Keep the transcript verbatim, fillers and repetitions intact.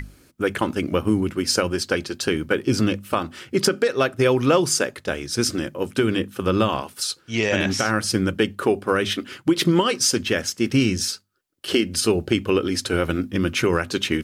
they can't think, well, who would we sell this data to? But isn't it fun? It's a bit like the old LulzSec days, isn't it, of doing it for the laughs yes. and embarrassing the big corporation, which might suggest it is kids or people at least who have an immature attitude